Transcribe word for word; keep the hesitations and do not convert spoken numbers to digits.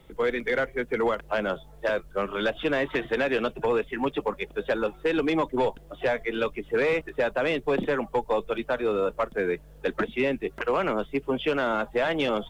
de poder integrarse a ese lugar. Bueno, o sea, con relación a ese escenario no te puedo decir mucho porque, o sea, lo sé lo mismo que vos. O sea, que lo que se ve, o sea, también puede ser un poco autoritario de parte de, del presidente. Pero bueno, así funciona hace años